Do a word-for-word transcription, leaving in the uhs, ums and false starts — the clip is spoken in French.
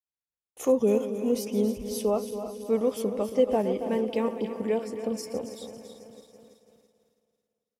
Fourrure, mousseline, soie, velours sont portés par les mannequins aux couleurs étincelantes.